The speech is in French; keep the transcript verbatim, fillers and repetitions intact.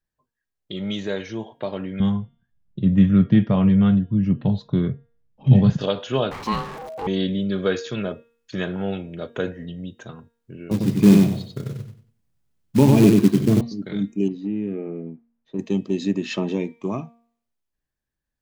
et mise à jour par l'humain et développée par l'humain. Du coup, je pense que on restera toujours actif. Mais l'innovation n'a finalement n'a pas de limite, hein. Je pense, euh, Bon, allez, de toute je façon, pense ça a été que un plaisir, euh, ça a été un plaisir d'échanger avec toi.